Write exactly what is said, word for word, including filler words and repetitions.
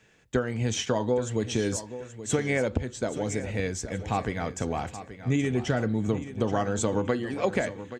during his struggles, during which his is struggles, which swinging is, at a pitch that wasn't his and popping out to left. Needed to try to move the, the runners over, but you're okay.